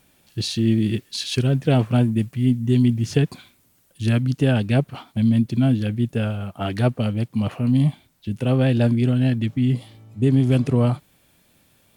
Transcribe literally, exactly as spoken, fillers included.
Je suis, je suis rentré en France depuis deux mille dix-sept. J'habitais à Gap, mais maintenant j'habite à, à Gap avec ma famille. Je travaille à l'environnement depuis deux mille vingt-trois.